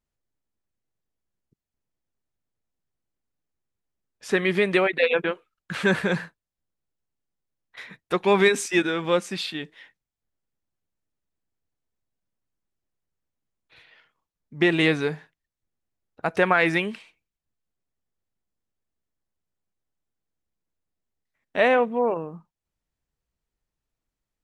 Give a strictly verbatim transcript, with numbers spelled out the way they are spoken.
Você me vendeu a ideia, viu? Tô convencido, eu vou assistir. Beleza. Até mais, hein? É, eu vou.